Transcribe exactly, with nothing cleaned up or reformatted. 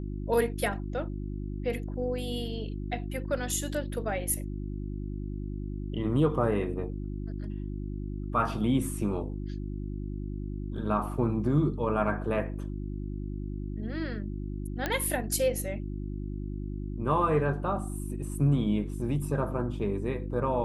o il piatto per cui è più conosciuto il tuo paese? Il mio paese, Mm-mm. facilissimo. La fondue o la raclette? Mm, non è francese? No, in realtà s- sni, Svizzera francese, però